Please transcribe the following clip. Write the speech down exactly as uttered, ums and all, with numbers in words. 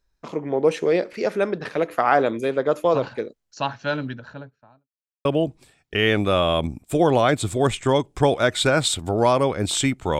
اخرج من الموضوع شويه، في افلام بتدخلك في عالم زي ذا جاد فاذر صح كده. صح فعلا بيدخلك في عالم. And um, four lines, the four-stroke, Pro X S, Verado, and C Pro.